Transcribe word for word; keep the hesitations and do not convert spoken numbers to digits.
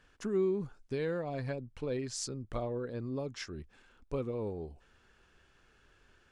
True, there I had place and power and luxury, but oh,